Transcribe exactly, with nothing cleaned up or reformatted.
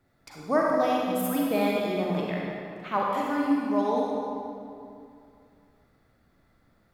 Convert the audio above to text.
To work late and sleep in even later. However you roll,